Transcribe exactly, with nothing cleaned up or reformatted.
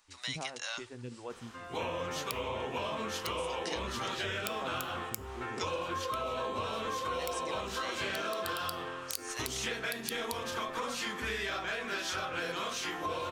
其他切身的逻辑。我说我说我说杰罗纳，我说我说我说杰罗纳，不się będzie łączko kosił, gdy ja będę szable nosił.